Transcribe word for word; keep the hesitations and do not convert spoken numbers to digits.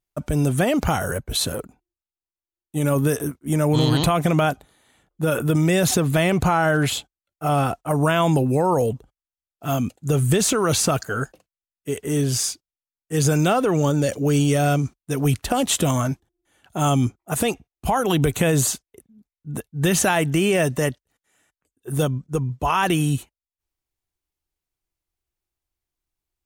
up in the vampire episode. You know, the, you know, when mm-hmm. we were talking about the, the myths of vampires uh, around the world, um, the viscera sucker is, is another one that we, um, that we touched on. Um, I think partly because th- this idea that the, the body